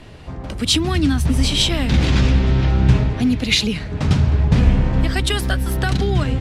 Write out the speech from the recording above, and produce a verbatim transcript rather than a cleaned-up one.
То почему они нас не защищают? Они пришли. Я хочу остаться с тобой.